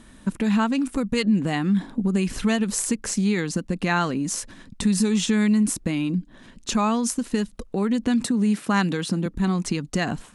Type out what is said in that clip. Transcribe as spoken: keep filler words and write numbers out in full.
After having forbidden them, with a threat of six years at the galleys, to sojourn in Spain, Charles the Fifth ordered them to leave Flanders under penalty of death.